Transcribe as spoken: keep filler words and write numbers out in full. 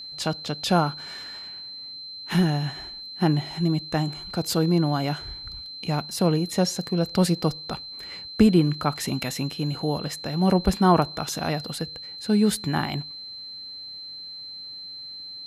Cha cha cha. Hän nimittäin katsoi minua ja, ja se oli itse asiassa kyllä tosi totta. Pidin kaksin käsin kiinni huolesta ja mua rupesi naurattaa se ajatus, että se on just näin.